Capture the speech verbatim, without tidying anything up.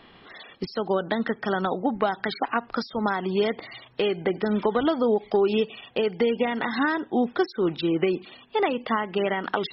isagoo dhanka kalena ugu baaqay shacabka Soomaaliyeed ee degan gobolada waqooyi ee deegaan ahaan uu ka soo jeeday inay taageeraan